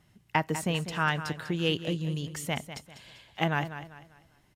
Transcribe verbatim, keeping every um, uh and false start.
at the same time to create a unique scent. And I